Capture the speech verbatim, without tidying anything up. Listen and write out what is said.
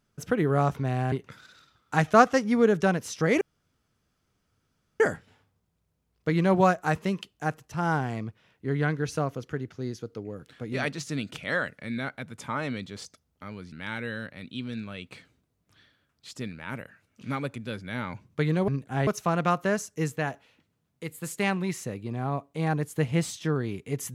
It's pretty rough, man. I thought that you would have done it straighter. But you know what? I think at the time, your younger self was pretty pleased with the work. But yeah, know. I just didn't care. And that, at the time, it just, I was matter. And even like, just didn't matter. Not like it does now. But you know what? I, what's fun about this is that it's the Stan Lee sig, you know, and it's the history. It's